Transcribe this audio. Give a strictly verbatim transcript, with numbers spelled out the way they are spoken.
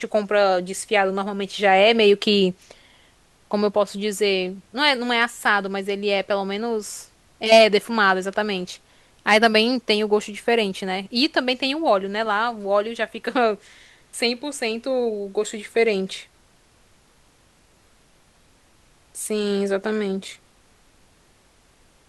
compra desfiado normalmente já é meio que, como eu posso dizer, não é, não é assado, mas ele é pelo menos é defumado, exatamente. Aí também tem o gosto diferente, né? E também tem o óleo, né? Lá o óleo já fica cem por cento o gosto diferente. Sim, exatamente.